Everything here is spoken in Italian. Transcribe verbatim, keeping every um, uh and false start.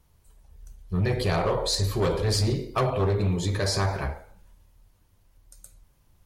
Non è chiaro se fu altresì autore di musica sacra.